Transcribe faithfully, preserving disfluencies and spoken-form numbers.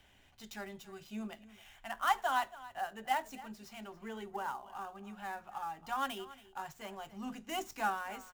to turn into a human. And I thought uh, that that sequence was handled really well. Uh, when you have uh, Donnie uh, saying, like, look at this, guys,